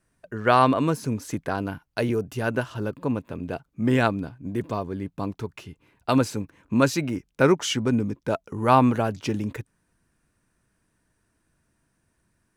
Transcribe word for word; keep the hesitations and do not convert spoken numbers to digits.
ꯔꯥꯝ ꯑꯃꯁꯨꯡ ꯁꯤꯇꯥꯅ ꯑꯌꯣꯙ꯭ꯌꯥꯗ ꯍꯜꯂꯛꯄ ꯃꯇꯝꯗ ꯃꯤꯌꯥꯝꯅ ꯗꯤꯄꯥꯋꯂꯤ ꯄꯥꯡꯊꯣꯛꯈꯤ ꯑꯃꯁꯨꯡ ꯃꯁꯤꯒꯤ ꯇꯔꯨꯛꯁꯨꯕ ꯅꯨꯃꯤꯠꯇ ꯔꯥꯝ ꯔꯥꯖ꯭ꯌ ꯂꯤꯡꯈꯠ